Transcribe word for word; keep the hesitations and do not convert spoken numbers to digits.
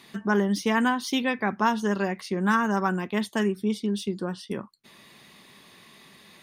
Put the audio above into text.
valenciana siga capaç de reaccionar davant aquesta difícil situació.